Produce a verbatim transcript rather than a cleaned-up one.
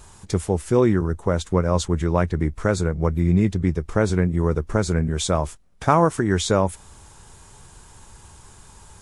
To fulfill your request, what else would you like to be president? What do you need to be the president? You are the president yourself. Power for yourself.